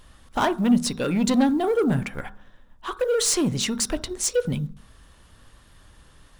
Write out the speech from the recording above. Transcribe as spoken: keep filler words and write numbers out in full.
Five minutes ago you did not know the murderer. How can you say that you expect him this evening?"